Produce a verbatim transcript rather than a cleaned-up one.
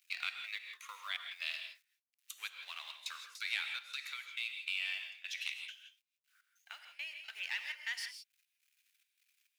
yeah, in the program that with one-on-one service. But yeah, mostly coaching and education. Okay, okay, I'm going to ask